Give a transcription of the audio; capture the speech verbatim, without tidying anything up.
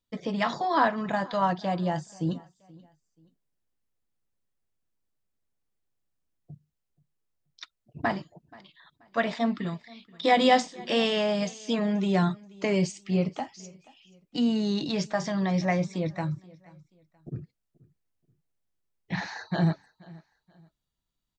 ¿Apetecería jugar un rato a qué harías sí? Vale. Por ejemplo, ¿qué harías eh, si un día te despiertas y, y estás en una isla desierta?